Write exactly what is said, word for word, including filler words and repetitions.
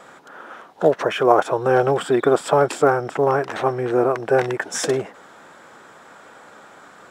all pressure light on there, and also you've got a side stand light. If I move that up and down you can see